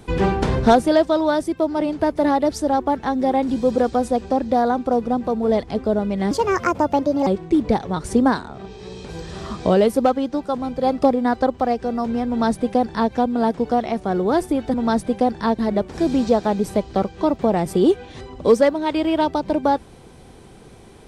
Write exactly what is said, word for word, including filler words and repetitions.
Hasil evaluasi pemerintah terhadap serapan anggaran di beberapa sektor dalam program pemulihan ekonomi nasional atau P E N dinilai tidak maksimal. Oleh sebab itu, Kementerian Koordinator Perekonomian memastikan akan melakukan evaluasi dan memastikan terhadap kebijakan di sektor korporasi usai menghadiri rapat terbatas